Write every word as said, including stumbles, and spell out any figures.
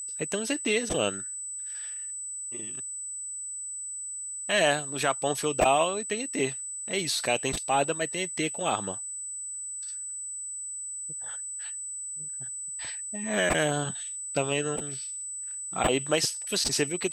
Aí tem uns E Tês, mano. E- É, no Japão feudal e tem E Tê. É isso, cara. Tem espada, mas tem E Tê com arma. É, também não. Aí, mas, tipo assim, você viu que